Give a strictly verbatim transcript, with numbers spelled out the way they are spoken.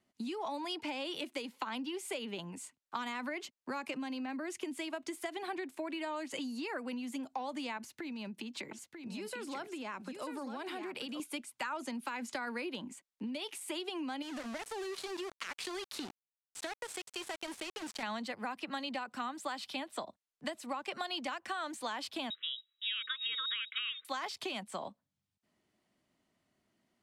You only pay if they find you savings. On average, Rocket Money members can save up to seven hundred forty dollars a year when using all the app's premium features. Premium Users features. love the app with Users over one hundred eighty-six thousand five-star ratings. Make saving money the resolution you actually keep. Start the sixty-second savings challenge at rocketmoney.com slash cancel. That's rocketmoney.com slash cancel. Slash cancel.